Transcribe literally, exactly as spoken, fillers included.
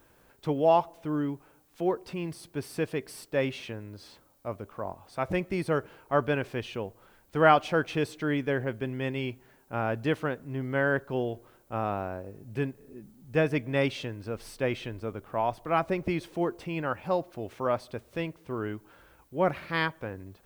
to walk through fourteen specific stations of the cross. I think these are, are beneficial. Throughout church history, there have been many uh, different numerical uh, de- designations of stations of the cross, but I think these fourteen are helpful for us to think through what happened